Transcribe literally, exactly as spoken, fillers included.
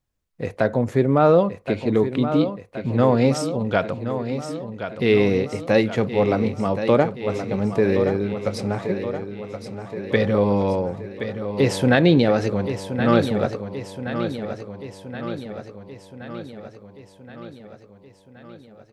Está confirmado está que Hello confirmado, Kitty no es un gato. No es un gato. Eh, no es está dicho por la misma autora, básicamente, del personaje. Pero, pero es una niña, básicamente. Es una no niña, es un gato. Es una niña, básicamente. Es una niña, básicamente. Es una niña, básicamente. Es una niña, básicamente. Es una niña, básicamente.